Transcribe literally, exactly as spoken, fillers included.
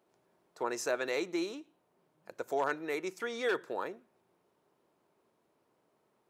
twenty-seven A D, at the four hundred eighty-three year point,